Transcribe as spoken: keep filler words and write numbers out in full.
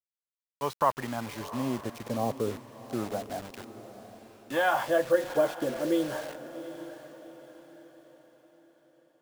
most property managers need that you can offer through a rent manager? Yeah, yeah, great question. I mean,